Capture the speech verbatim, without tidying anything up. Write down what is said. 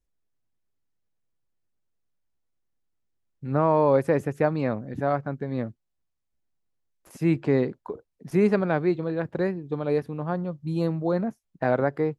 No, ese, ese hacía miedo, ese da bastante miedo. Sí, que, co- sí, se me las vi, yo me di las tres, yo me las vi hace unos años, bien buenas, la verdad que